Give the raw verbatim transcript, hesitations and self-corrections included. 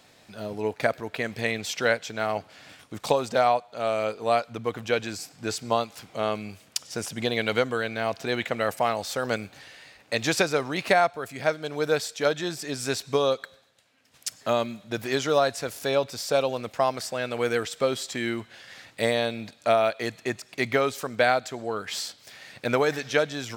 a little capital campaign stretch, and now we've closed out uh, a lot, the book of Judges this month um, since the beginning of November, and now today we come to our final sermon. And just as a recap, or if you haven't been with us, Judges is this book um, that the Israelites have failed to settle in the promised land the way they were supposed to, and uh, it, it, it goes from bad to worse. And the way that Judges